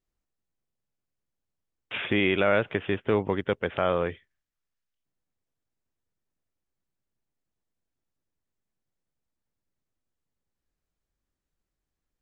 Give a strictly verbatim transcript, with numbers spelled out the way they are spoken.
Sí, la verdad es que sí estuvo un poquito pesado hoy.